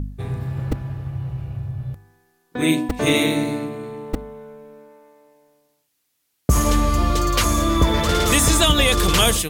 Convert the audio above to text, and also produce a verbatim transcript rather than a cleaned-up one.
We here. This is only a commercial.